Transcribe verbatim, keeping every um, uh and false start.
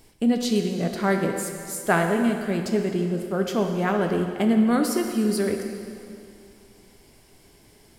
In achieving their targets, styling and creativity with virtual reality and immersive user experience.